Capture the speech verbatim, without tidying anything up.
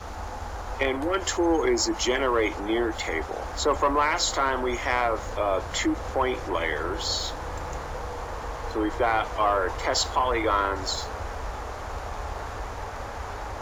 And one tool is the generate near table. So from last time we have uh, two point layers. So we've got our test polygons